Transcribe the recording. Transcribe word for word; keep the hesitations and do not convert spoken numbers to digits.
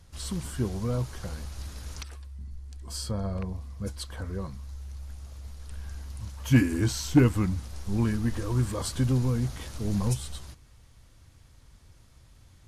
some fuel, we're okay. So let's carry on. Day seven. Oh, here we go, we've lasted a week almost.